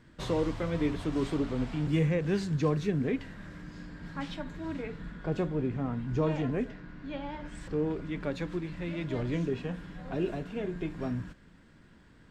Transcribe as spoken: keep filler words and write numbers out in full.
सौ रुपये में, डेढ़ सौ दो सौ रुपये में तीन। ये है दिस जॉर्जियन राइट, खाचापुरी। खाचापुरी हाँ, जॉर्जियन राइट। यस, तो ये खाचापुरी है, ये जॉर्जियन डिश है। आई I think I will take one.